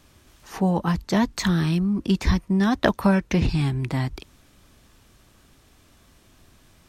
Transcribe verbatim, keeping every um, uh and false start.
For at that time it had not occurred to him that